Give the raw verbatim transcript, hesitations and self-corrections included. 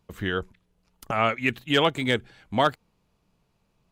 here. Uh, you, you're looking at market